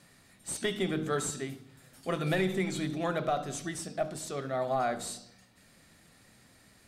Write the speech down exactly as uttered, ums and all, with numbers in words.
Speaking of adversity, one of the many things we've learned about this recent episode in our lives